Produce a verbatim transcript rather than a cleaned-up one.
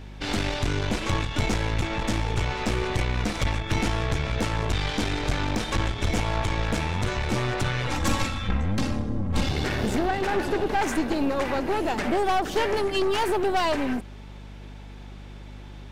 Желаем вам, чтобы каждый день Нового года был волшебным и незабываемым.